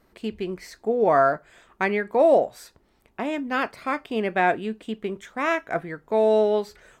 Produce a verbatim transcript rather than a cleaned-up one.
keeping score on your goals. I am not talking about you keeping track of your goals